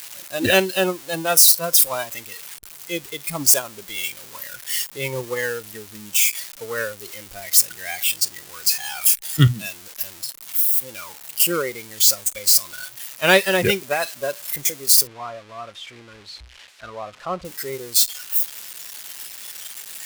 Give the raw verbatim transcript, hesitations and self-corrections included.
And, yeah. and and and that's that's why I think it, it it comes down to being aware, being aware of your reach, aware of the impacts that your actions and your words have, mm-hmm. and and you know, curating yourself based on that. And I and I yep. think that that contributes to why a lot of streamers and a lot of content creators